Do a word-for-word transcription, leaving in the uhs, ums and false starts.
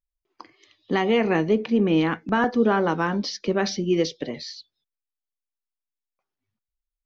La Guerra de Crimea va aturar l'avanç que va seguir després.